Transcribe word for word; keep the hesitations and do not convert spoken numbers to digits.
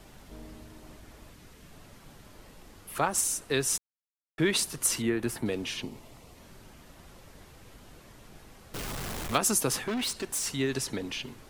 Was ist das höchste Ziel des Menschen? Was ist das höchste Ziel des Menschen?